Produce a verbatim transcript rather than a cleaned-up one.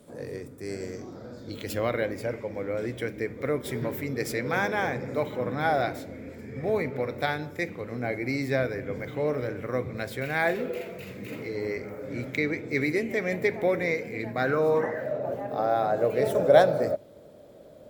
este, y que se va a realizar, como lo ha dicho, este próximo fin de semana, en dos jornadas muy importantes, con una grilla de lo mejor del rock nacional, eh, y que evidentemente pone en valor a lo que es un grande